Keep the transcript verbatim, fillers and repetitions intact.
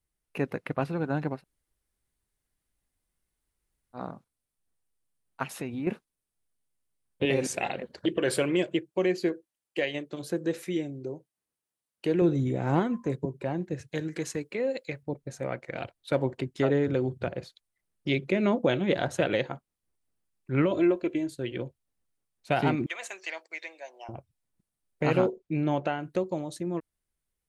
Que, te- que pase lo que tenga que pasar. A, a seguir el... el- Exacto. Y por eso el mío, y por eso que ahí entonces defiendo que lo diga antes, porque antes el que se quede es porque se va a quedar, o sea, porque quiere, le gusta eso. Y el que no, bueno, ya se aleja. Lo, lo que pienso yo. O sea, a Sí, mí- yo me sentiría un poquito engañado, ajá. pero no tanto como si